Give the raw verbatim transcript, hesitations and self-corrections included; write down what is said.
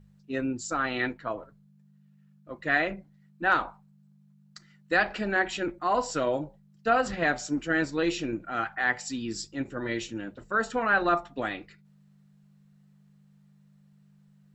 in cyan color. Okay? Now, that connection also does have some translation uh, axes information in it. The first one I left blank.